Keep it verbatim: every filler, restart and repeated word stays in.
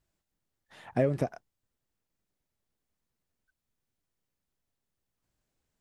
ايوه انت.